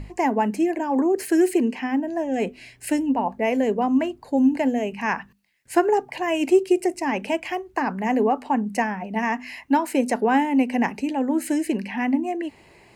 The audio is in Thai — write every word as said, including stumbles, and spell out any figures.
แต่วันที่เรารูดซื้อสินค้านั้นเลยซึ่งบอกได้เลยว่าไม่คุ้มกันเลยค่ะสำหรับใครที่คิดจะจ่ายแค่ขั้นต่ำนะหรือว่าผ่อนจ่ายนะคะนอกเสียจากว่าในขณะที่เรารูดซื้อสินค้านั้นเนี่ยมี